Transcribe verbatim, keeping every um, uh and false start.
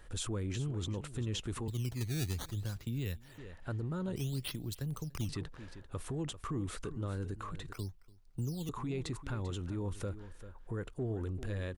Persuasion was not finished before the middle of August in that year, and the manner in which it was then completed affords proof that neither the critical nor the creative powers of the author were at all impaired.